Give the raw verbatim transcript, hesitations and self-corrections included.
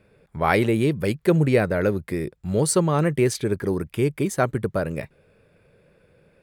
வாயிலயே வைக்க முடியாத அளவுக்கு மோசமான டேஸ்ட் இருக்குற ஒரு கேக்கை சாப்பிட்டுப் பாருங்க.